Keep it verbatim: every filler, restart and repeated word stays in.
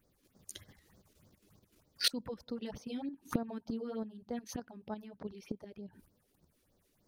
Su postulación fue motivo de una intensa campaña publicitaria.